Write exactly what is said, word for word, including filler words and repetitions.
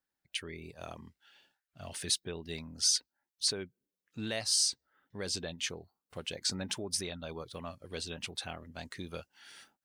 factory, um, office buildings. So less residential projects. And then towards the end, I worked on a, a residential tower in Vancouver.